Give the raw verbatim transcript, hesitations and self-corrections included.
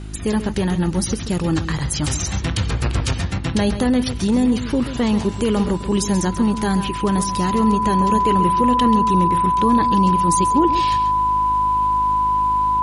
fitoerana fampianarana ambony sy fikaroana ara-siansa. Nahitana vidina ny folo faingo telo amby roapolo isanjato ny tahan'ny fifohana sigara eo amin'ny tanora telo amby folo hatramin'ny dimy amby folo taona eny anivon'ny sekoly